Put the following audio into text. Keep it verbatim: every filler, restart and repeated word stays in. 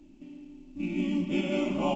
In der